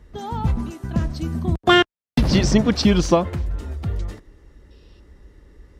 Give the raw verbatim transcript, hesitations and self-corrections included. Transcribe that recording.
Cinco tiros só.